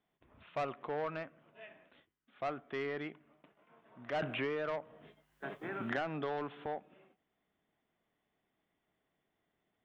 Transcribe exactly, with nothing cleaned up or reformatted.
Falcone, Falteri, Gaggero, Gandolfo,